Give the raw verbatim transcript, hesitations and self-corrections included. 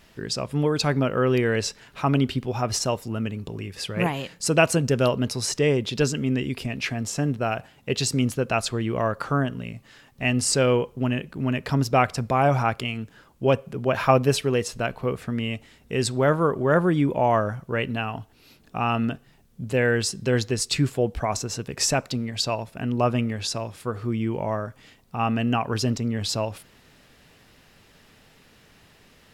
for yourself. And what we were talking about earlier is how many people have self-limiting beliefs, right? Right. So that's a developmental stage. It doesn't mean that you can't transcend that. It just means that that's where you are currently. And so when it when it comes back to biohacking, what what how this relates to that quote for me is wherever wherever you are right now, um, there's there's this twofold process of accepting yourself and loving yourself for who you are, um, and not resenting yourself.